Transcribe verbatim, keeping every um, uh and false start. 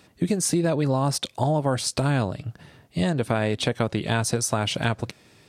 you can see that we lost all of our styling. And if I check out the asset slash application,